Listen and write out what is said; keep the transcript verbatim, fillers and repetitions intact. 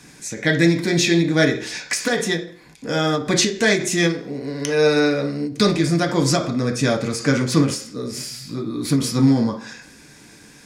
когда никто ничего не говорит. Кстати, почитайте тонких знатоков западного театра, скажем, Сомерсета Мома.